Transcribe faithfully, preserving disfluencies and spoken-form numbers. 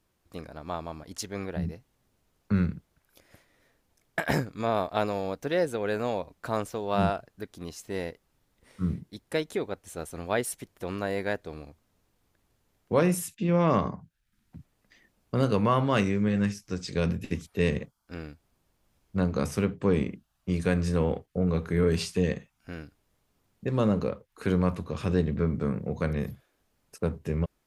ていうんかな、まあまあまあいちぶんぐらいで。うん。まああのとりあえず俺の感想うん。は抜きにして、うん。一回清香ってさ、そのワイスピってどんな映画やと思う？ワイスピは、まあなんかまあまあ有名な人たちが出てきて、うん。なんかそれっぽいいい感じの音楽用意して、うん。で、まあなんか車とか派手にブンブンお金使って、まあ